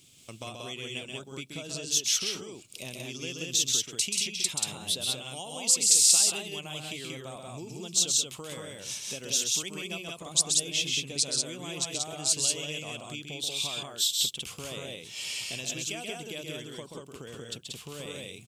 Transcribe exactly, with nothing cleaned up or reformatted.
on Bach Radio Network because it's true, and we live in strategic times, and I'm always excited when I hear about movements of prayer that are springing up across the nation because I realize God is laying it on people's hearts to pray. And as we gather together in corporate prayer to pray,